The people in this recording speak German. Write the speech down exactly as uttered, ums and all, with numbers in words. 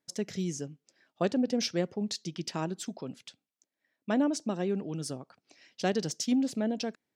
der Krise. Heute mit dem Schwerpunkt Digitale Zukunft. Mein Name ist Marion Ohnesorg. Ich leite das Team des Manager